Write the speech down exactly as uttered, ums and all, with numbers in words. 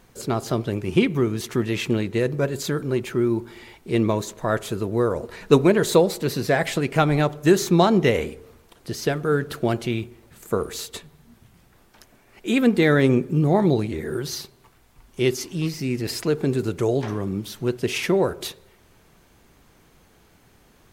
It's not something the Hebrews traditionally did, but it's certainly true in most parts of the world. The winter solstice is actually coming up this Monday, December twenty-first. Even during normal years, it's easy to slip into the doldrums with the short